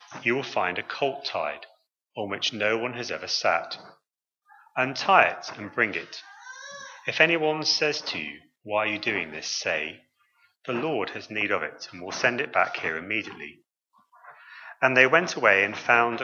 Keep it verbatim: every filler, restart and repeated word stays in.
you will find a colt tied, on which no one has ever sat. Untie it and bring it. If anyone says to you, "Why are you doing this?" say, "The Lord has need of it, and will send it back here immediately." And they went away and found a